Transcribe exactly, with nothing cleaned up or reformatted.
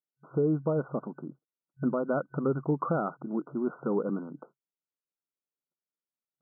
save by subtlety, and by that political craft in which he was so eminent.